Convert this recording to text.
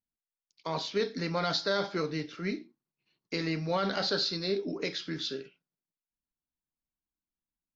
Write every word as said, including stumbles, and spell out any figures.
Ensuite, les monastères furent détruits et les moines assassinés ou expulsés.